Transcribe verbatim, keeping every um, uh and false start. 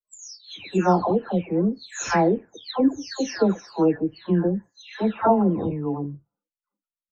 Sie war außerdem Kreis- und Bezirksvorsitzende der Frauenunion.